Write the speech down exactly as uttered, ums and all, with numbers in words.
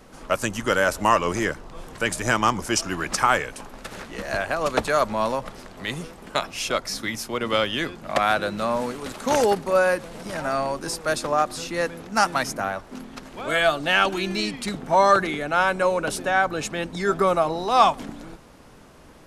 I think you gotta ask Marlowe here. Thanks to him, I'm officially retired. Yeah, hell of a job, Marlowe. Me? Oh, shucks, Sweets. What about you? Oh, I don't know. It was cool, but, you know, this special ops shit, not my style. Well, now we need to party, and I know an establishment you're gonna love.